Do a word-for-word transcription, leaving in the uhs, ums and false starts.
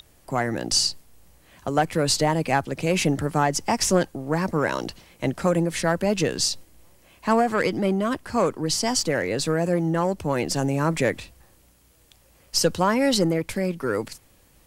requirements. Electrostatic application provides excellent wraparound and coating of sharp edges. However, it may not coat recessed areas or other null points on the object. Suppliers and their trade group